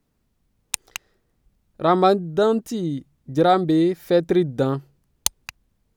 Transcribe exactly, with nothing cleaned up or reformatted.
Ramadan ti jerambe fetri dan.